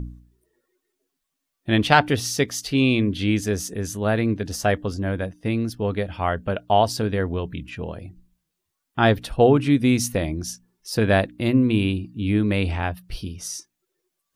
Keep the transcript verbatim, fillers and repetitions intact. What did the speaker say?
And in chapter sixteen, Jesus is letting the disciples know that things will get hard, but also there will be joy. I have told you these things so that in me you may have peace.